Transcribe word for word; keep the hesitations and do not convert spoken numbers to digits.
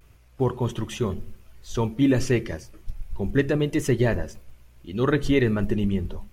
Por construcción, son pilas secas, completamente selladas y no requieren mantenimiento.